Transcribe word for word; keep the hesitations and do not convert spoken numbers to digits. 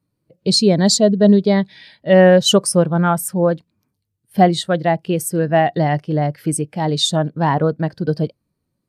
És ilyen esetben ugye sokszor van az, hogy fel is vagy rá készülve lelkileg, fizikálisan várod, meg tudod, hogy